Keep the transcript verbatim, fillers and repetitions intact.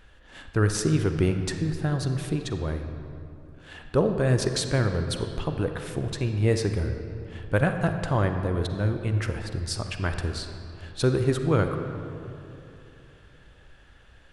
the receiver being two thousand feet away. Dolbear's experiments were public fourteen years ago, but at that time there was no interest in such matters, so that his work